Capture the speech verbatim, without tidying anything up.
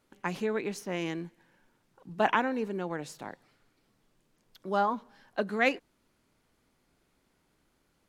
I hear what you're saying, but I don't even know where to start. Well, a great